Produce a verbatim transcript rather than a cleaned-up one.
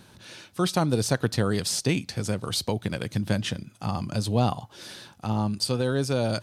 First time that a Secretary of State has ever spoken at a convention um, as well. Um, so there is a